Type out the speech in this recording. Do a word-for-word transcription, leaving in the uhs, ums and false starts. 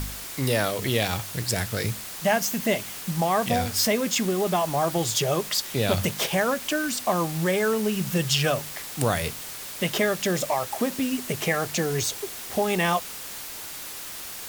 No, yeah, exactly. That's the thing. Marvel, yeah. say what you will about Marvel's jokes, yeah. but the characters are rarely the joke. Right. The characters are quippy. The characters point out